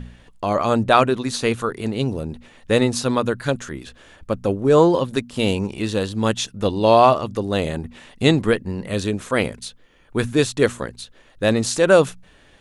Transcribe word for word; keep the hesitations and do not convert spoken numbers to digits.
are undoubtedly safer in England than in some other countries, but the will of the king is as much the law of the land in Britain as in France, with this difference, that instead of